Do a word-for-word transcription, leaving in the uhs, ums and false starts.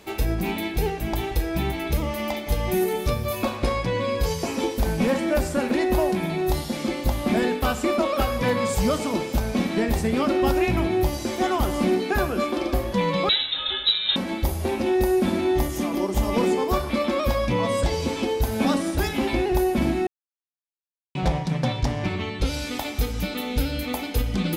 Este es el ritmo del pasito tan delicioso del señor padrino. ¿Qué no hace? Sabor, sabor, sabor. Así, así.